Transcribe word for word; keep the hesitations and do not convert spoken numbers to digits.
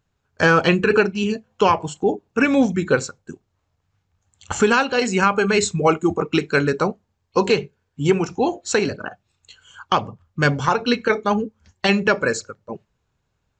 Enter करती है तो आप उसको रिमूव भी कर सकते हो। फिलहाल गाइस यहां पे मैं स्मॉल के ऊपर क्लिक कर लेता हूं। ओके, ये मुझको सही लग रहा है। अब मैं बाहर क्लिक करता हूं, एंटर प्रेस करता हूं।